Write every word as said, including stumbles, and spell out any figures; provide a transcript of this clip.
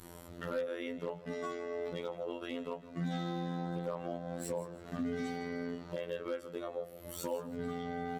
nueve de intro, digamos dos de intro, digamos sol, en el verso digamos sol,